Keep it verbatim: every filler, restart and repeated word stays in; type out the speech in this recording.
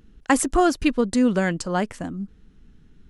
I suppose people do learn to like them.